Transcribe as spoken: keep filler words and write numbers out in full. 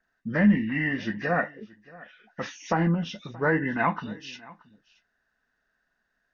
Many years ago, a famous Arabian alchemist